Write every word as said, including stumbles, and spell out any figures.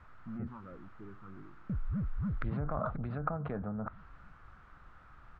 ビザがいける限り。ビザか、ビザ関係はどんな